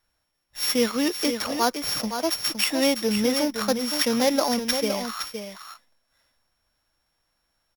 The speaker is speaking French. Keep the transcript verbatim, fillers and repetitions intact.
Ces rues étroites sont constituées de maisons traditionnelles en pierre.